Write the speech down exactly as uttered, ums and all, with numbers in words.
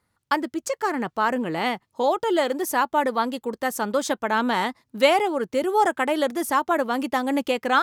அந்த பிச்சைக்காரன பாருங்களேன், ஹோட்டல்ல இருந்து சாப்பாடு வாங்கி குடுத்தா சந்தோஷப்படாம, வேற ஒரு தெருவோர கடையில இருந்து சாப்பாடு வாங்கி தாங்கன்னு கேக்குறான்.